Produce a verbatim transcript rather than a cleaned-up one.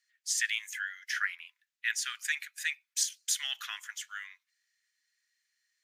sitting through training. And so think think small conference room